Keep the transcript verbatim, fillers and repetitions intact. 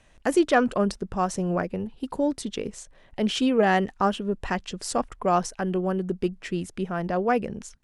As he jumped onto the passing wagon, he called to Jess, and she ran out of a patch of soft grass under one of the big trees behind our wagons.